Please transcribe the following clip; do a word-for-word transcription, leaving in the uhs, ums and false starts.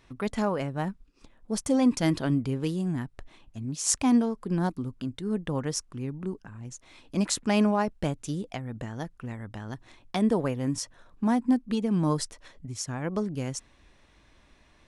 Margaret, however, was still intent on divvying up, and Missus Kendall could not look into her daughter's clear blue eyes and explain why Betty, Arabella, Clarabella, and the Whalens might not be the most desirable guests